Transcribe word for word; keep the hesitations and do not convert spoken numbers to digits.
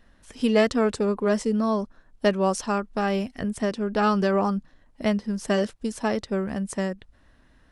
He led her to a grassy knoll that was hard by, and set her down thereon, and himself beside her, and said,